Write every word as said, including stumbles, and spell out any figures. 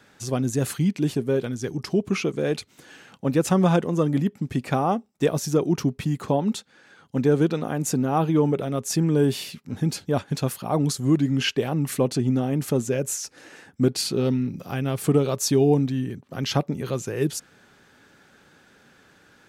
Es war eine sehr friedliche Welt, eine sehr utopische Welt. Und jetzt haben wir halt unseren geliebten Picard, der aus dieser Utopie kommt. Und der wird in ein Szenario mit einer ziemlich hint- ja, hinterfragungswürdigen Sternenflotte hineinversetzt, mit ähm, einer Föderation, die ein Schatten ihrer selbst.